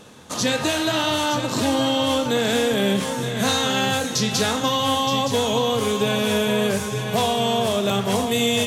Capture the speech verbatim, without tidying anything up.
چه دلم خونه هرچی جمع آورده حالمو می